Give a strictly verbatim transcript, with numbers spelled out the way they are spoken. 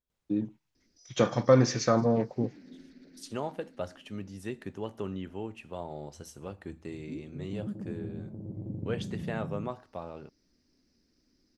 et que tu n'apprends pas nécessairement en cours. Sinon, en fait, parce que tu me disais que toi, ton niveau, tu vois, en- ça se voit que tu es meilleur que... Ouais, je t'ai fait une remarque par,